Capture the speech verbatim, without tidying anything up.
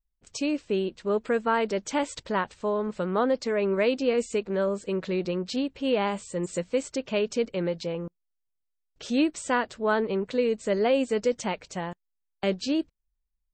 two feet will provide a test platform for monitoring radio signals including G P S and sophisticated imaging. CubeSat one includes a laser detector. A G